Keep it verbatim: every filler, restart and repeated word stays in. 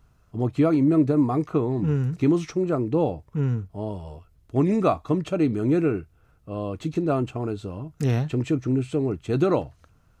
뭐 기왕 임명된 만큼 음. 김은수 총장도 음. 어, 본인과 검찰의 명예를 어, 지킨다는 차원에서 예. 정치적 중립성을 제대로